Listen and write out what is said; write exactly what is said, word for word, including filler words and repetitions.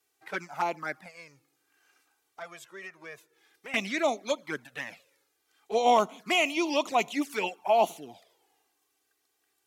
couldn't hide my pain. I was greeted with, man, you don't look good today. Or, man, you look like you feel awful.